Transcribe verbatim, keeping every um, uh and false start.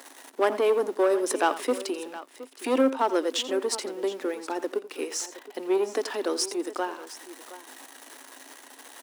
One day when the boy was about fifteen, Fyodor Pavlovich noticed him lingering by the bookcase and reading the titles through the glass.